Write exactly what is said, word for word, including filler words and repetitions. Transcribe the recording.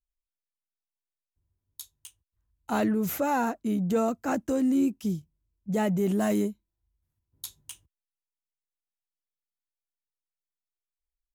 àlùfáà ìjọ kátólíìkì jáde láyé